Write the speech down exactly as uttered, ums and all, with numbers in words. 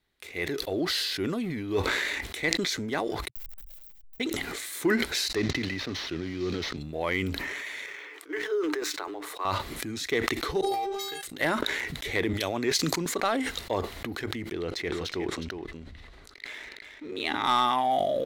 Katte og sønderjyder. Kattens miav. Fuldstændig ligesom sønderjydernes møgen. Nyheden den stammer fra videnskab punktum d k. Overskriften er: katte miaver næsten kun for dig, og du kan blive bedre til at forstå den. Miau.